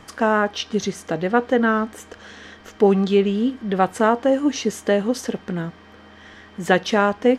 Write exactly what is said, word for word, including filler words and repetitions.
čtyři sta devatenáct v pondělí dvacátého šestého srpna. Začátek